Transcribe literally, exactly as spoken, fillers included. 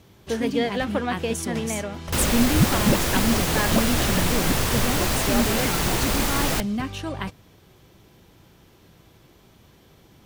Entonces yo de la forma que he hecho dinero,